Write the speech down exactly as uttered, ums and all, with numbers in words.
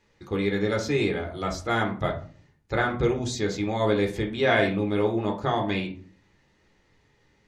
Il Corriere della Sera, La Stampa, Trump Russia, si muove l'F B I, il numero uno Comey,